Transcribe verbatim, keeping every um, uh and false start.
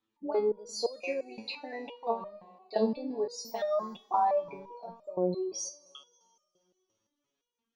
When the soldier returned home, Duncan was found by the authorities.